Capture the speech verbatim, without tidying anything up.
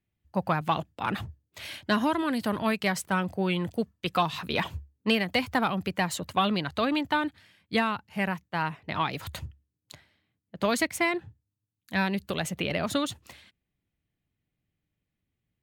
koko ajan valppaana. Nämä hormonit on oikeastaan kuin kuppi kahvia. Niiden tehtävä on pitää sut valmiina toimintaan ja herättää ne aivot. Ja toisekseen, ja nyt tulee se tiedeosuus,